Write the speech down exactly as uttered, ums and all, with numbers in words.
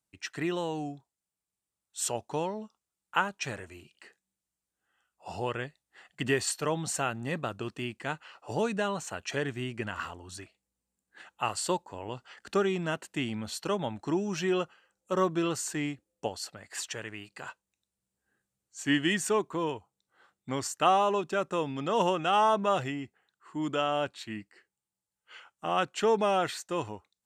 krylov, sokol a červík. Hore, kde strom sa neba dotýka, hojdal sa červík na haluzi. A sokol, ktorý nad tým stromom krúžil, robil si posmech z červíka. Si vysoko, no stálo ťa to mnoho námahy, chudáčik. A čo máš z toho?